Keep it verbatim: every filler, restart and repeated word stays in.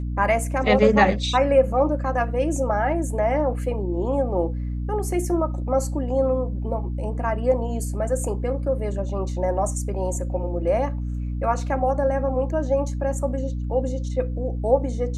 Parece que a É moda vai, verdade. vai levando cada vez mais, né, o feminino. Eu não sei se o ma- masculino não entraria nisso, mas assim, pelo que eu vejo a gente, né, nossa experiência como mulher, eu acho que a moda leva muito a gente para essa objeti- objeti- o-